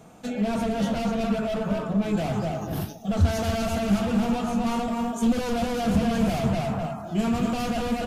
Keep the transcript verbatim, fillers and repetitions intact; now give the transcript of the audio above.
Nya saya staf dengan baru pemainda. Ana saya saya habis habis semua semua orang yang pemainda. Nya mantap dari